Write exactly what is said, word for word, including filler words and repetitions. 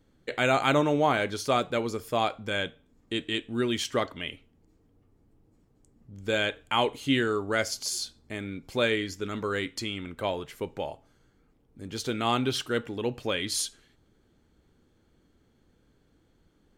I, I don't know why. I just thought that was a thought that it, it really struck me. That out here rests and plays the number eight team in college football. In just a nondescript little place.